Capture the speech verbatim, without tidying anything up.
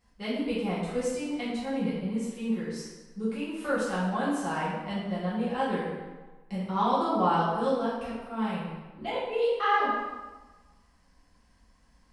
Then he began twisting and turning it in his fingers, looking first on one side and then on the other. And all the while Ill Luck kept crying, "Let me out!"